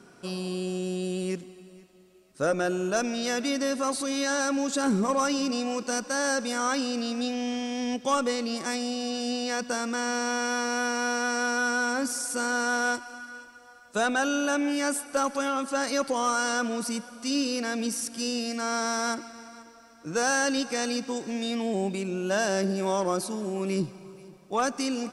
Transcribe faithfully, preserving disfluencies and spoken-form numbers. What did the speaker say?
فمن لم يجد فصيام شهرين متتابعين من قبل أن يتماسا فمن لم يستطع فإطعام ستين مسكينا ذلك لتؤمنوا بالله ورسوله وتلك